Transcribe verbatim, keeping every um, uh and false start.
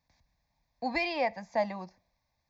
убери этот салют